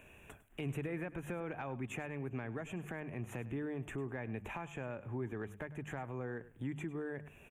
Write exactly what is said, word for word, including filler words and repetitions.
In today's episode, I will be chatting with my Russian friend and Siberian tour guide Natasha, who is a respected traveler, YouTuber,